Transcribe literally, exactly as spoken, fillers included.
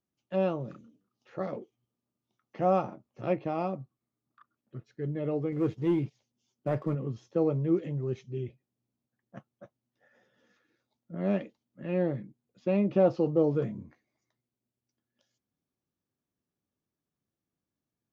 Allen, Trout, Cobb, Ty Cobb. Looks good in that old English D, back when it was still a new English D. All right, Aaron, Sandcastle Building.